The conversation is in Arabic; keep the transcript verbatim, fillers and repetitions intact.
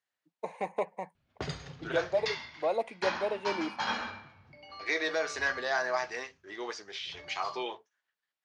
الجمبري بقول لك الجمبري غلي. غير بقى، بس نعمل ايه يعني، واحد ايه بيجوا بس مش مش على طول.